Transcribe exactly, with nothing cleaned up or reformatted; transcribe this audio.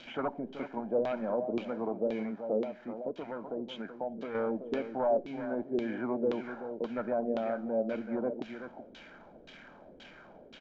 szerokim spektrum działania od różnego rodzaju instalacji fotowoltaicznych, pomp ciepła, innych źródeł odnawiania energii,